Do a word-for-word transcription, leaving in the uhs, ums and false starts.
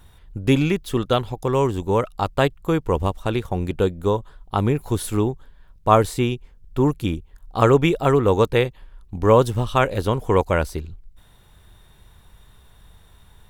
দিল্লীত চুলতানসকলৰ যুগৰ আটাইতকৈ প্ৰভাৱশালী সংগীতজ্ঞ আমীৰ খুশ্ৰু পাৰ্চী, তুৰ্কী, আৰবী আৰু লগতে ব্ৰজ ভাষাৰ এজন সুৰকাৰ আছিল।